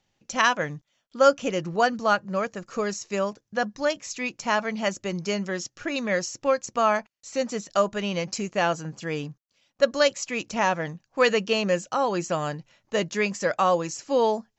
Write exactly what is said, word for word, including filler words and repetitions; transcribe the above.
Tavern. Located one block north of Coors Field, the Blake Street Tavern has been Denver's premier sports bar since its opening in two thousand three. The Blake Street Tavern, where the game is always on, the drinks are always full,